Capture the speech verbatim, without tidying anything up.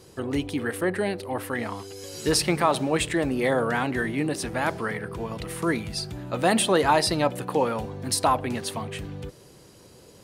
for leaky refrigerant or Freon. This can cause moisture in the air around your unit's evaporator coil to freeze, eventually icing up the coil and stopping its function.